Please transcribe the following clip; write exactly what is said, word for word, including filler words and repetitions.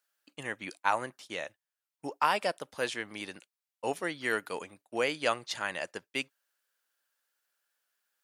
interview Alan Tien, who I got the pleasure of meeting over a year ago in Guiyang, China at the Big